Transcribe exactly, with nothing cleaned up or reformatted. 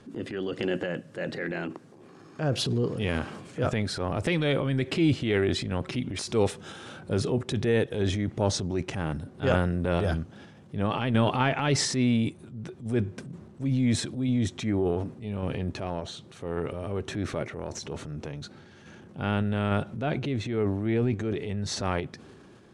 if you're looking at that, that tear down. Absolutely. Yeah, yeah, I think so. I think, that, I mean, the key here is, you know, keep your stuff as up to date as you possibly can. Yeah. And, um, yeah. you know, I know, I, I see th- with, we use, we use Duo, you know, in Talos for uh, our two-factor auth stuff and things. And uh, that gives you a really good insight